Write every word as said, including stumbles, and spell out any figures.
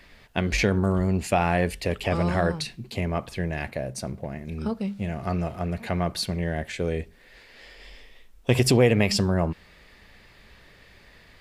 I'm sure Maroon five to Kevin oh. Hart came up through N A C A at some point. And, okay. You know, on the on the come ups when you're actually like, it's a way to make some real.